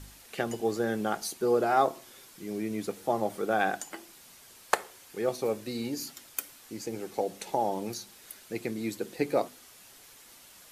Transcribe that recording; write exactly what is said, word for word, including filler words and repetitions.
chemicals in and not spill it out. You can use a funnel for that. We also have these. These things are called tongs. They can be used to pick up